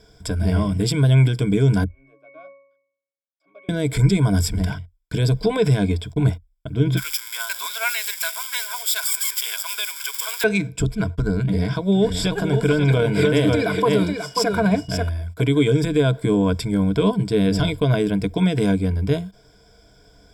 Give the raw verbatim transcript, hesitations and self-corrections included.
있잖아요. 네. 내신 반영률도 매우 낮은데다가 선발 인원이 굉장히 많았습니다. 네. 그래서 꿈의 대학이었죠. 꿈의 논술을 준비하는 논술하는 애들 다 성대는 하고 시작했을 때예요. 성대는 무조건 성적이 좋든 나쁘든 네. 하고 네. 시작하는 그런 거였는데 나빠져 네. 시작하나요? 네. 시작. 그리고 연세대학교 같은 경우도 이제 네. 상위권 아이들한테 꿈의 대학이었는데